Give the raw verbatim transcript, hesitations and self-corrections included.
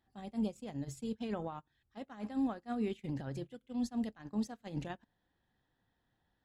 拜登嘅私人律師披露話，喺拜登外交與全球接觸中心嘅辦公室發現咗一